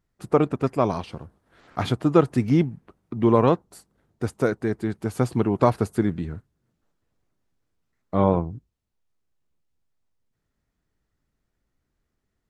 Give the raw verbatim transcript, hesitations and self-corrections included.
تضطر انت تطلع لعشرة عشان تقدر تجيب دولارات تست... ت- ت- تستثمر وتعرف تشتري بيها. اه.